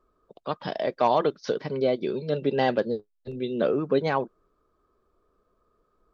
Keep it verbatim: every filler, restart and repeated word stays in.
có thể có được sự tham gia giữa nhân viên nam và nhân viên nữ với nhau.